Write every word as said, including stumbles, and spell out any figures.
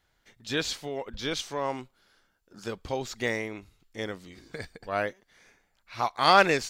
just for just from the post game interview, right? How honest